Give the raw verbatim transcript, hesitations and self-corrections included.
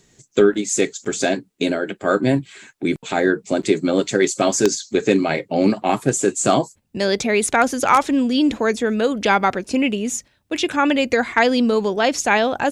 thirty-six percent in our department. We've hired plenty of military spouses within my own office itself. Military spouses often lean towards remote job opportunities, which accommodate their highly mobile lifestyle as